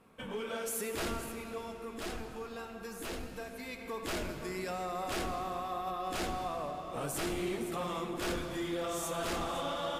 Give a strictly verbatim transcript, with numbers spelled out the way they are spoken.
सियासी लोग पर बुलंद जिंदगी को कर दिया, अजीम काम कर दिया।